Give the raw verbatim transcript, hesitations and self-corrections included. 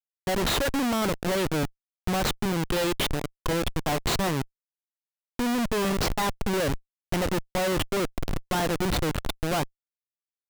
that a certain amount of labor must be engaged in goes without saying. Human beings have to live, and it requires work to supply the resources for life.